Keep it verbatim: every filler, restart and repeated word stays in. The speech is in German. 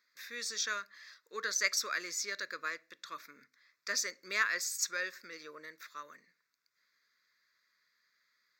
physischer oder sexualisierter Gewalt betroffen. Das sind mehr als zwölf Millionen Frauen.